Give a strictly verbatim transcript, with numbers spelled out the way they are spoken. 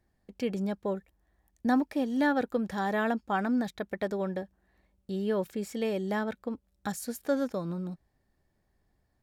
Flight ഇടിഞ്ഞപ്പോൾ നമുക്കെല്ലാവർക്കും ധാരാളം പണം നഷ്ടപ്പെട്ടതുകൊണ്ട് ഈ ഓഫീസിലെ എല്ലാവർക്കും അസ്വസ്ഥത തോന്നുന്നു.